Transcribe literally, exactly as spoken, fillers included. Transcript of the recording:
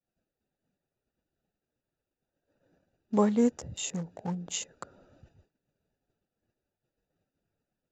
балет щелкунчик